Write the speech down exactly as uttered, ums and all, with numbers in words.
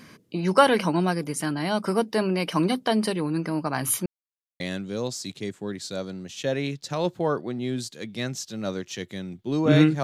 육아를 경험하게 되잖아요. 그것 때문에 경력 단절이 오는 경우가 많습니다. Anvil, C K forty-seven machete, teleport when used against another chicken, blue egg, mm-hmm.